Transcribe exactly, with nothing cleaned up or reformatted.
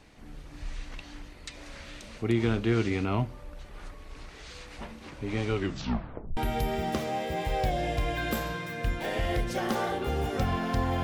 What are you gonna do, do you know? Are you gonna go get...